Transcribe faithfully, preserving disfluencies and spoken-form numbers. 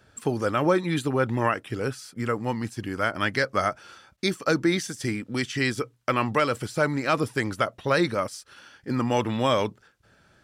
Full then. I won't use the word miraculous. You don't want me to do that, and I get that. If obesity, which is an umbrella for so many other things that plague us in the modern world,